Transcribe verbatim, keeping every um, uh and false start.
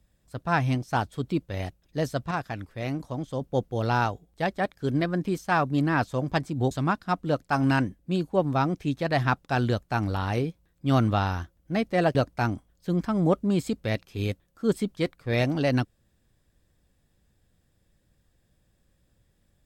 สภาแห่งชาติชุดที่แปดและสภาขันแขวงของสปป.ลาวจะจัดขึ้นในวันที่ยี่สิบมีนาคมสองพันสิบหกสมัครรับเลือกตั้งนั้นมีความหวังที่จะได้รับการเลือกตั้งหลายย้อนว่าในแต่ละเลือกตั้งซึ่งทั้งหมดมีสิบแปดเขตคือสิบเจ็ดแขวงและนัก